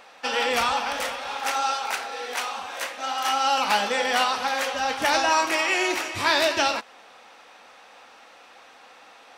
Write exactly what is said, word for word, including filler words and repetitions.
علي يا حيدر كلامي حيدر